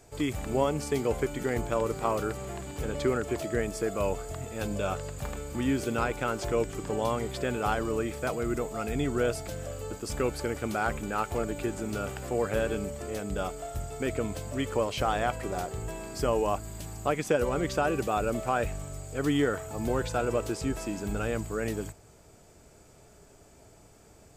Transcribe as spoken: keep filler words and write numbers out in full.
one single fifty grain pellet of powder and a two hundred fifty grain sabot, and uh, we use the Nikon scopes with the long extended eye relief. That way we don't run any risk that the scope's going to come back and knock one of the kids in the forehead and, and uh, make them recoil shy after that. So uh, like I said, I'm excited about it. I'm probably every year I'm more excited about this youth season than I am for any of the